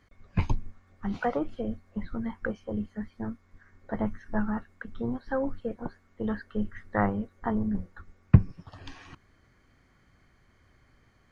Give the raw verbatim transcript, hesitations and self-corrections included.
Al parecer es una especialización para excavar pequeños agujeros de los que extraer alimento.